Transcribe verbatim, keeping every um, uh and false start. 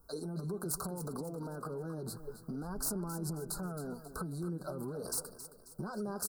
You know, the book is called The Global Macro Edge, Maximizing Return Per Unit of Risk. Not max